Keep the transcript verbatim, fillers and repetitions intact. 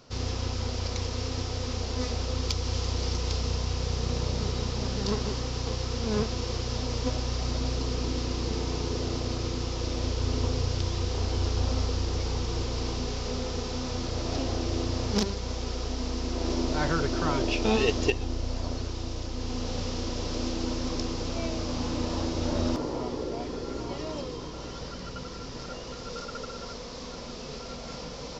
I heard a crunch. I did too.